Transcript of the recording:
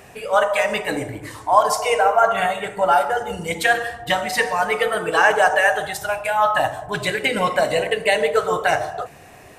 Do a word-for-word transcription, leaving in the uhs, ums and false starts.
और केमिकली भी। और इसके अलावा जो है ये कोलाइडल इन नेचर, जब इसे पानी के अंदर मिलाया जाता है तो जिस तरह क्या होता है वो जेलेटिन होता है, जेलेटिन केमिकल होता है, तो